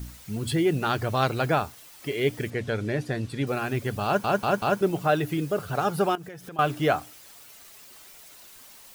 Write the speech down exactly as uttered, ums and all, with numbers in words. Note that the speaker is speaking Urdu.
مجھے یہ ناگوار لگا کہ ایک کرکٹر نے سینچری بنانے کے بعد مخالفین پر خراب زبان کا استعمال کیا۔